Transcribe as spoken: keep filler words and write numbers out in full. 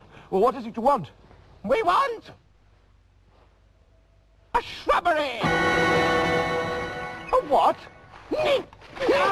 Well, what is it you want? We want a shrubbery! A what?